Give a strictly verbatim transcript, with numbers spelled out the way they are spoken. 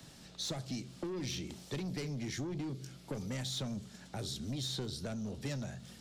Só que hoje, trinta e um de julho, começam as missas da novena